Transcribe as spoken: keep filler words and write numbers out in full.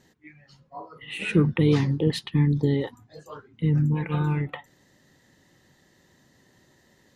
Should I understand the emerald?